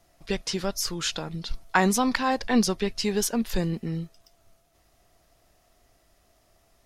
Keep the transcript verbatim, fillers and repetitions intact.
Objektiver Zustand, Einsamkeit ein subjektives Empfinden.